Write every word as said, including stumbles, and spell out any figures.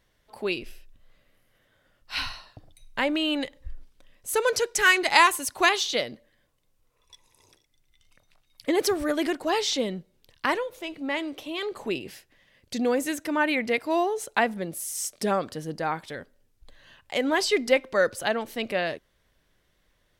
Queef. I mean, someone took time to ask this question. And it's a really good question. I don't think men can queef. Do noises come out of your dick holes? I've been stumped as a doctor. Unless your dick burps, I don't think a